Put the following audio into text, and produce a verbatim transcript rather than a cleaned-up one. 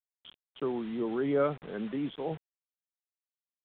to urea and diesel.